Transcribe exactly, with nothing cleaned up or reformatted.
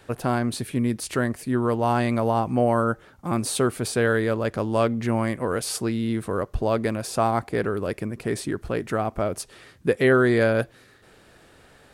lot of times if you need strength, you're relying a lot more on surface area like a lug joint or a sleeve or a plug in a socket, or like in the case of your plate dropouts, the area